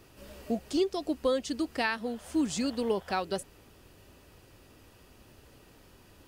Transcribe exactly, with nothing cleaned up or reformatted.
O quinto ocupante do carro fugiu do local do acidente.